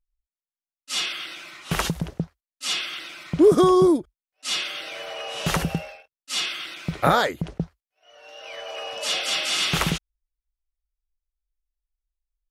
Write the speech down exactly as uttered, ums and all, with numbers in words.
Woohoo! Hi.